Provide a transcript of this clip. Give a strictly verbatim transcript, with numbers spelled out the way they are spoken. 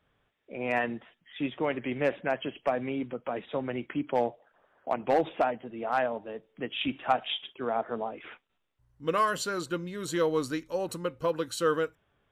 and she's going to be missed, not just by me, but by so many people on both sides of the aisle that, that she touched throughout her life. Manar says DeMuzio was the ultimate public servant